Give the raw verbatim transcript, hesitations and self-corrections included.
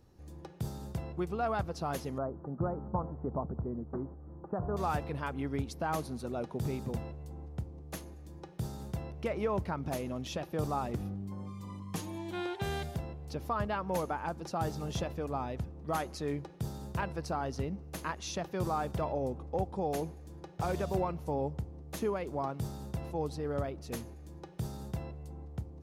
With low advertising rates and great sponsorship opportunities, Sheffield Live can help you reach thousands of local people. Get your campaign on Sheffield Live. To find out more about advertising on Sheffield Live, write to advertising at sheffield live dot org or call oh one one four, two eight one, four oh eight two.